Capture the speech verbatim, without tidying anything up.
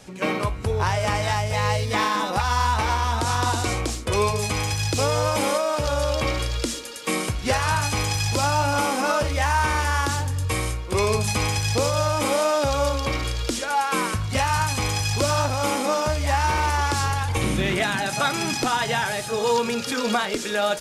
Ay, ay, ay, ay, ya va. Oh, oh, oh, ya, oh, ya. Oh, oh, oh, ya, ya, oh, ya. They are a vampire coming to my blood.